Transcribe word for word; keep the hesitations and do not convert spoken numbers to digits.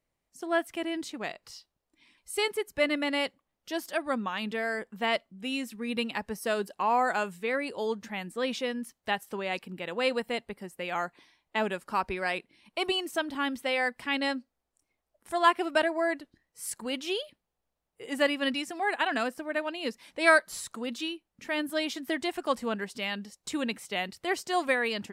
So let's get into it. Since it's been a minute, just a reminder that these reading episodes are of very old translations. That's the way I can get away with it because they are out of copyright. It means sometimes they are kind of, for lack of a better word, squidgy? Is that even a decent word? I don't know. It's the word I want to use. They are squidgy translations. They're difficult to understand to an extent. They're still very entertaining.